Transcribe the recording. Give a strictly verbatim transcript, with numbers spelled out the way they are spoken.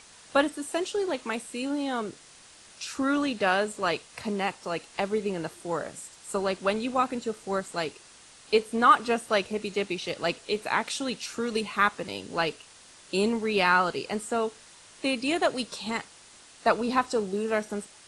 But it's essentially like mycelium truly does like connect like everything in the forest. So like when you walk into a forest, like it's not just like hippy dippy shit, like it's actually truly happening like in reality. And so the idea that we can't, that we have to lose our sense